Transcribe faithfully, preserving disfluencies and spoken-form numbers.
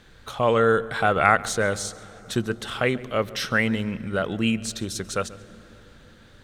color have access to the type of training that leads to success.